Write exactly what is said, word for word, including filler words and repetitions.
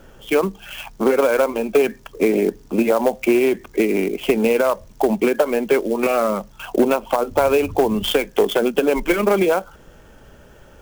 verdaderamente eh, digamos que eh, genera completamente una, una falta del concepto. O sea, el teleempleo en realidad